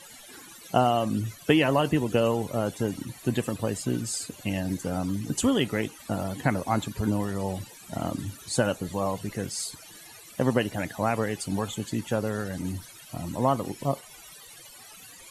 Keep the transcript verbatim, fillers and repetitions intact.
Um, but yeah, a lot of people go uh, to, to different places, and um, it's really a great uh, kind of entrepreneurial um, setup as well, because everybody kind of collaborates and works with each other, and um, a lot of